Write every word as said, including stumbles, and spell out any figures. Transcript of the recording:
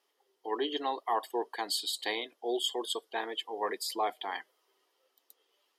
Original artwork can sustain all sorts of damage over its lifetime.